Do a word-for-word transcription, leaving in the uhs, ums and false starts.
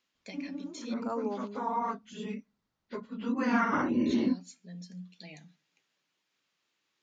Der Kapitän Colombo. Giles Linton Clare.